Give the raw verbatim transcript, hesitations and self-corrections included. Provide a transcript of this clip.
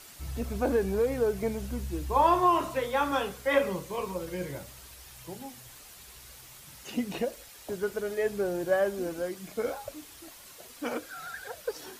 ¿Qué te pasa en el oído? Es que no escuches. ¿Cómo se llama el perro sordo de verga? ¿Cómo? Chica, te está troleando Durazno, ¿no?